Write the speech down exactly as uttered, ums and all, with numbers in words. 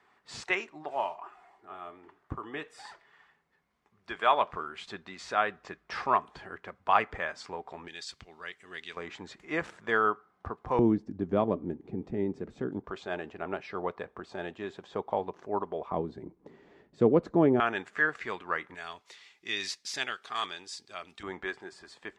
State law um, permits developers to decide to trump or to bypass local municipal reg regulations if their proposed development contains a certain percentage, and I'm not sure what that percentage is, of so-called affordable housing. So what's going on in Fairfield right now is Center Commons, um, doing business as